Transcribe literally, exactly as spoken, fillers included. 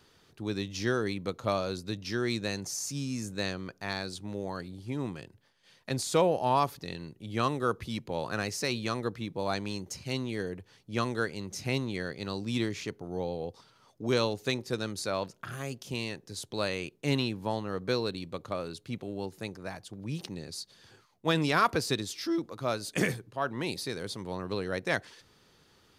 with a jury because the jury then sees them as more human. And so often younger people, and I say younger people, I mean tenured, younger in tenure in a leadership role, will think to themselves, I can't display any vulnerability because people will think that's weakness, when the opposite is true because, pardon me, see, there's some vulnerability right there.